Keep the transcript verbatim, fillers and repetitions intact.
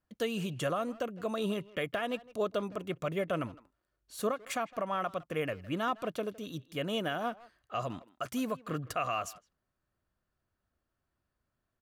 तैः जलान्तर्गमैः टैटानिक् पोतं प्रति पर्यटनं सुरक्षाप्रमाणपत्रेण विना प्रचलति इत्यनेन अहम् अतीव क्रुद्धः अस्मि।